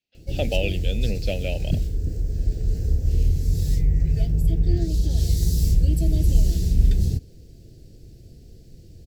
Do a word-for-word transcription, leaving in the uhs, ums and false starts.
汉堡里面那种酱料吗？